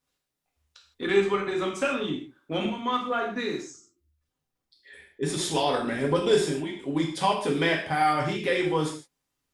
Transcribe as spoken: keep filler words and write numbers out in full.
It is what it is. I'm telling you, one more month like this. It's a slaughter, man. But listen, we, we talked to Matt Powell. He gave us